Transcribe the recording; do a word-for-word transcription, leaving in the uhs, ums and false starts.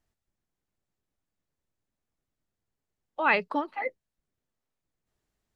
Uai, com certeza.